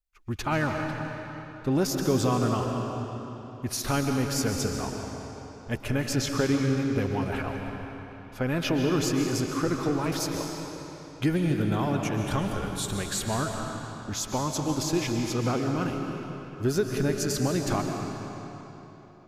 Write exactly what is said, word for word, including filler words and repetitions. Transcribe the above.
retirement. The list goes on and on. It's time to make sense of it all. At Connexus Credit Union, they want to help. Financial literacy is a critical life skill, giving you the knowledge and confidence to make smart, responsible decisions about your money. Visit Connexus Money Talk